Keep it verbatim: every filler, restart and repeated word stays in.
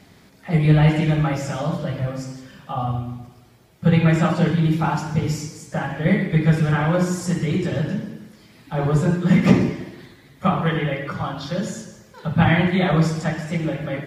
I realized even myself, like I was um, putting myself to a really fast-paced standard, because when I was sedated, I wasn't like properly like conscious. Apparently I was texting like my